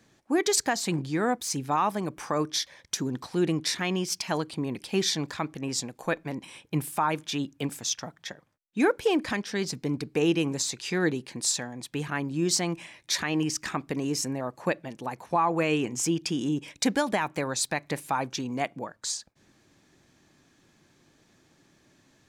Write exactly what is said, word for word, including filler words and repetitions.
We're discussing Europe's evolving approach to including Chinese telecommunication companies and equipment in five G infrastructure. European countries have been debating the security concerns behind using Chinese companies and their equipment like Huawei and Z T E to build out their respective five G networks.